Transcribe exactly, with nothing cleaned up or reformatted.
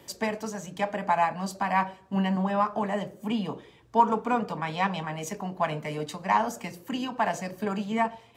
expertos, así que a prepararnos para una nueva ola de frío. Por lo pronto, Miami amanece con cuarenta y ocho grados, que es frío para ser Florida.